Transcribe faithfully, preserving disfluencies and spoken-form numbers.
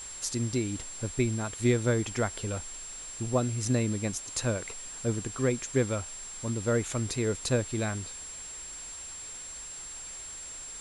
must indeed have been that voivode Dracula, who won his name against the Turk over the great river on the very frontier of Turkey land.